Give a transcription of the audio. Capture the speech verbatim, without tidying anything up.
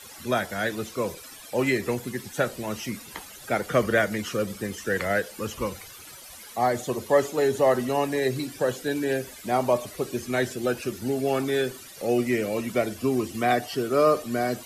black, all right? Let's go. Oh, yeah, don't forget the Teflon sheet. Got to cover that, make sure everything's straight, all right? Let's go. All right, so the first layer is already on there, heat pressed in there. Now I'm about to put this nice electric glue on there. Oh, yeah, all you got to do is match it up, match